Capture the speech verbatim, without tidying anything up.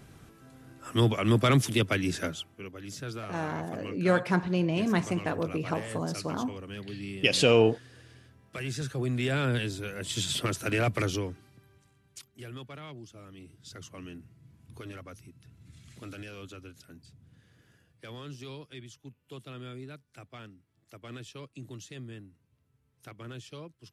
El meu, el meu pare em fotia pallisses, però pallisses de... Uh, your company name, I think that would be helpful as well. Meu, vull dir, yeah, so... Pallisses que avui en dia és, això estaria a la presó. I el meu pare va abusar de mi sexualment, quan jo era petit, quan tenia dotze o tretze anys. Llavors jo he viscut tota la meva vida tapant, tapant això inconscientment, tapant això doncs,